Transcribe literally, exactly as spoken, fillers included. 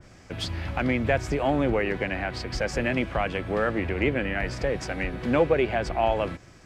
I mean, that's the only way you're going to have success in any project, wherever you do it, even in the United States. I mean, nobody has all of